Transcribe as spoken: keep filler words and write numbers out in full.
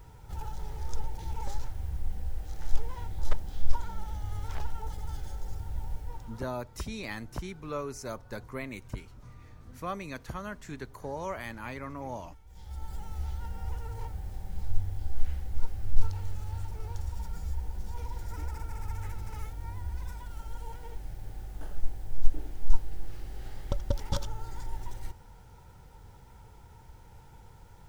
The T N T blows up the granite, forming a tunnel to the core and iron ore.